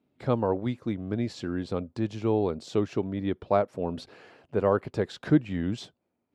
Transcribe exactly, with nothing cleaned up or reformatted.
become our weekly mini-series on digital and social media platforms that architects could use